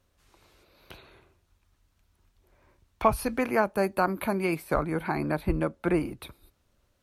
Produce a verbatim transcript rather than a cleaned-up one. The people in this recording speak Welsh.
Posibiliadau damcaniaethol yw'r rhain ar hyn o bryd.